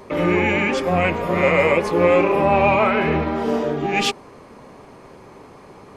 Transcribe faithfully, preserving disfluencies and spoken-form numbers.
Ich mein Herz rein, ich